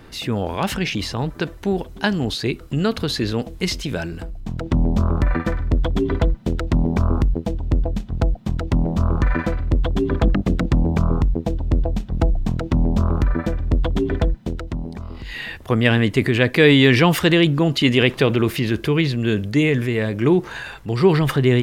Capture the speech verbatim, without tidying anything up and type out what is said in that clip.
rafraîchissante pour annoncer notre saison estivale. Premier invité que j'accueille, Jean-Frédéric Gontier, directeur de l'Office de tourisme de D L V Agglo. Bonjour Jean-Frédéric.